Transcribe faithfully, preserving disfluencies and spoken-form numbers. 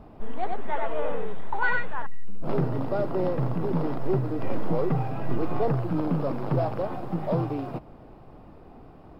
Despite their usual privileged voice, which comes to you from the tracker on the